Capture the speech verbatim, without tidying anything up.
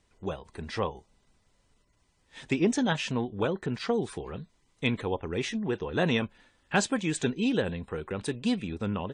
well control. The International Well Control Forum, in cooperation with Oilenium, has produced an e-learning program to give you the knowledge